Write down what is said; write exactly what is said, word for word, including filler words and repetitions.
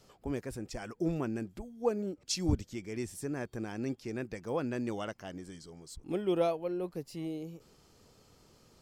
kuma ya kasance al'umman nan duk wani ciwo da ke gare su suna tunanin kenan daga wannan ne waraka ne zai zo musu. Mun lura wani lokaci